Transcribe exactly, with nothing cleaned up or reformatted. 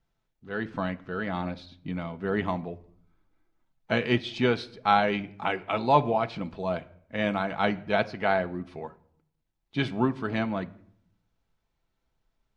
very frank, very honest, you know, very humble. It's just I I, I love watching him play, and I, I that's a guy I root for. Just root for him like